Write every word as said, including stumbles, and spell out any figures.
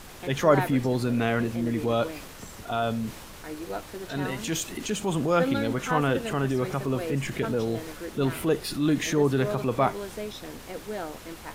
They tried a few balls in there and it didn't really work. Um, and it just it just wasn't working. They were trying to trying to do a couple of intricate little little flicks. Luke Shaw did a couple of back